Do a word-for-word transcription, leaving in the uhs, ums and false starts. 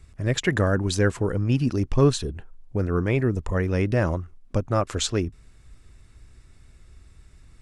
An extra guard was therefore immediately posted when the remainder of the party lay down, but not for sleep.